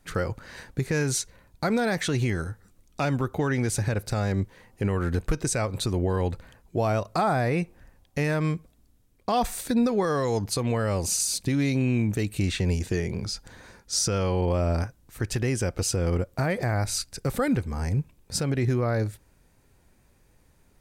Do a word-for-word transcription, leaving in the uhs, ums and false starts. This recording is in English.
True, because I'm not actually here. I'm recording this ahead of time in order to put this out into the world while I am off in the world somewhere else doing vacation-y things. So uh, for today's episode, I asked a friend of mine, somebody who I've